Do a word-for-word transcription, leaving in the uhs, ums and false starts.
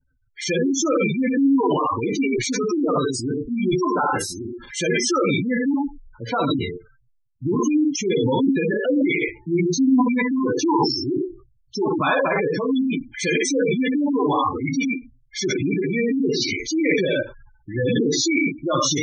神设立耶稣又往回去是个重要的词，意义重大的词。神设立耶稣，上一节，如今却蒙神的恩典，因基督耶稣的救赎，就白白的称义。神设立耶稣又往回去，是凭着耶稣的血，借着人的信要显